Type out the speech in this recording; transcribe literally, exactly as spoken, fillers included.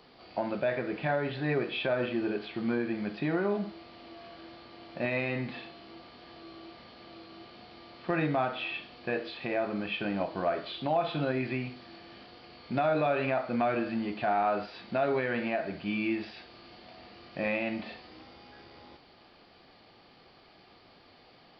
on the back of the carriage there, which shows you that it's removing material, and pretty much that's how the machine operates. Nice and easy, no loading up the motors in your cars, no wearing out the gears, and